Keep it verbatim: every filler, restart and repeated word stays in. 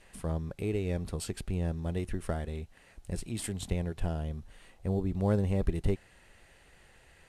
from eight A M till six P M Monday through Friday. That's Eastern Standard Time, and we'll be more than happy to take